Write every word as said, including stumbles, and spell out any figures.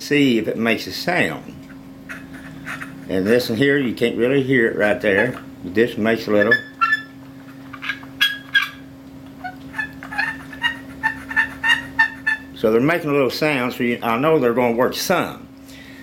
See if it makes a sound. And this one here, you can't really hear it right there, but this makes a little. So they're making a little sound, so you, I know they're going to work some.